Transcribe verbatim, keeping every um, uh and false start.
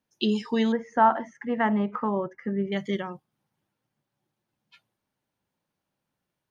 I hwyluso ysgrifennu cod cyfrifiadurol.